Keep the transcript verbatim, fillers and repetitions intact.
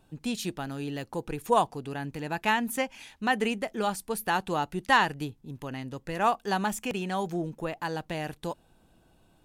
Anticipano il coprifuoco durante le vacanze, Madrid lo ha spostato a più tardi, imponendo però la mascherina ovunque all'aperto.